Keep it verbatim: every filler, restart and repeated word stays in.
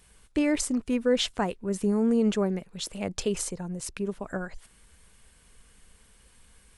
Fierce and feverish fight was the only enjoyment which they had tasted on this beautiful earth.